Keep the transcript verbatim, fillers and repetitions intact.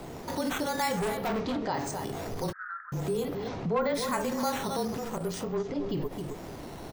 পরিচালনায় বোর্ড কমিটির কাজ কি? বোর্ডের স্বাধীন বা স্বতন্ত্র সদস্য বলতে কি?